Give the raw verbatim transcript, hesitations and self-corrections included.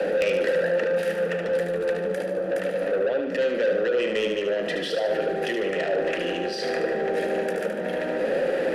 anger. The one thing that really made me want to stop doing L Ps